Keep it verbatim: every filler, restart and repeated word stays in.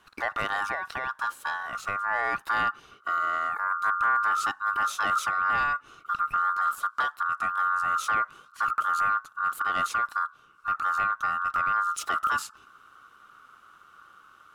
Dans les enfants étaient faits, ça veut été euh, au début de cette négociation-là, il y avait des feedbacks de l'organisation qui représente une fédération qui représente notamment les éducatrices.